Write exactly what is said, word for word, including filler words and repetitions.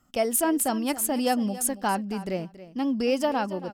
ಕೆಲ್ಸನ್ ಸಮಯಕ್ ಸರ್ಯಾಗ್ ಮುಗ್ಸಕ್ ಆಗ್ದಿದ್ರೆ ನಂಗ್ ಬೇಜಾರಾಗೋಗತ್ತೆ.